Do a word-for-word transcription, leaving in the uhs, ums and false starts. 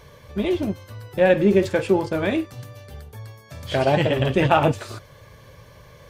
Mesmo? Era briga de cachorro também? Caraca, é muito errado.